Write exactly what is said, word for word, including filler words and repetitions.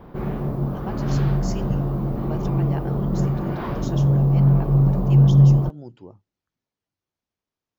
Abans de ser a l'exili, va treballar en l'Institut d'Assessorament a Cooperatives d'Ajuda Mútua.